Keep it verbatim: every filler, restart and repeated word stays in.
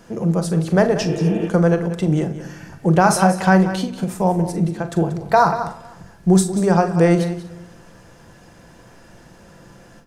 Und was wir nicht managen können, können wir nicht optimieren. Und da es halt keine Key-Performance-Indikatoren gab, mussten wir halt welche